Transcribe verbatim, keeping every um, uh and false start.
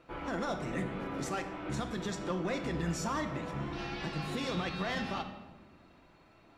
I don't know, Peter. It's like something just awakened inside me. I can feel my grandpa...